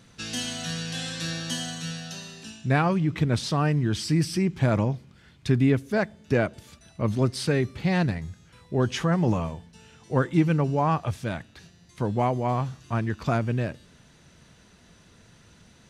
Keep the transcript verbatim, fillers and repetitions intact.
Now you can assign your C C pedal to the effect depth of, let's say, panning or tremolo, or even a wah effect for wah-wah on your clavinet.